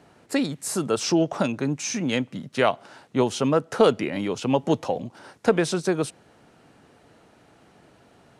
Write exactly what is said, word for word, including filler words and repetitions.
这一次的纾困跟去年比较有什么特点，有什么不同？特别是这个